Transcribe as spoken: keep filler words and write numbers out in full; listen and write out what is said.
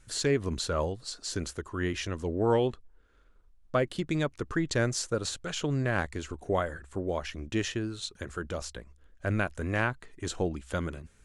saved themselves since the creation of the world by keeping up the pretense that a special knack is required for washing dishes and for dusting, and that the knack is wholly feminine.